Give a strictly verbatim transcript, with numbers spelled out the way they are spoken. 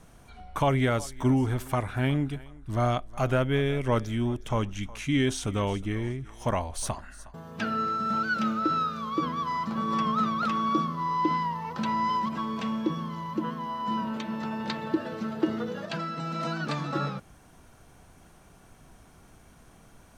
کاری از گروه فرهنگ و ادب رادیو تاجیکی صدای خراسان.